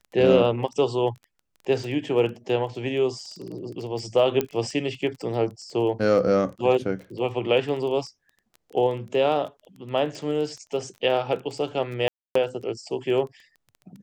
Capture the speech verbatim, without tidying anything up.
Der Ja. macht auch so, der ist so YouTuber, der, der macht so Videos, so was es da gibt, was es hier nicht gibt und halt so, Ja, ja, so, ich halt, check. so halt Vergleiche und sowas. Und der meint zumindest, dass er halt Osaka mehr wert hat als Tokio.